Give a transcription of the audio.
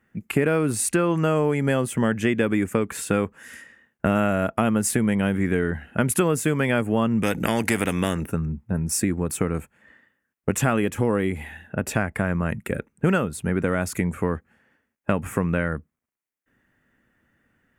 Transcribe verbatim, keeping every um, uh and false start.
Kiddos, still no emails from our J W folks, so uh, I'm assuming I've either... I'm still assuming I've won, but I'll give it a month and, and see what sort of retaliatory attack I might get. Who knows? Maybe they're asking for help from their